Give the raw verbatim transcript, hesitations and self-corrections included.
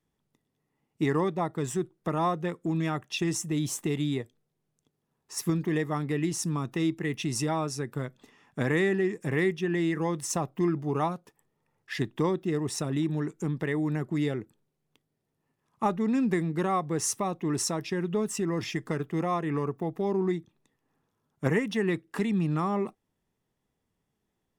Irod a căzut pradă unui acces de isterie. Sfântul Evanghelist Matei precizează că regele Irod s-a tulburat și tot Ierusalimul împreună cu el. Adunând în grabă sfatul sacerdoților și cărturarilor poporului, regele criminal